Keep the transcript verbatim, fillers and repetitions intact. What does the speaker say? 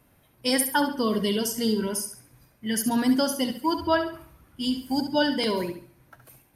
Es autor de los libros "Los momentos del fútbol" y "Fútbol de hoy".